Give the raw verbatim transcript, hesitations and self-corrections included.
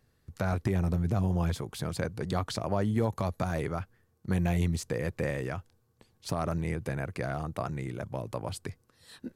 täällä tienata mitään omaisuuksia, on se, että jaksaa vain joka päivä mennä ihmisten eteen ja saada niiltä energiaa ja antaa niille valtavasti.